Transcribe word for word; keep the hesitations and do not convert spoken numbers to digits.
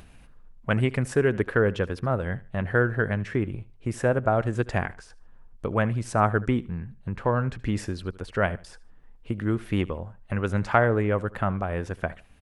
When he considered the courage of his mother, and heard her entreaty, he set about his attacks. But when he saw her beaten and torn to pieces with the stripes, he grew feeble, and was entirely overcome by his affection.